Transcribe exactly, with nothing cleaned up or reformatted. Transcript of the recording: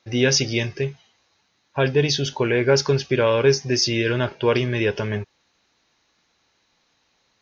Al día siguiente, Halder y sus colegas conspiradores decidieron actuar inmediatamente.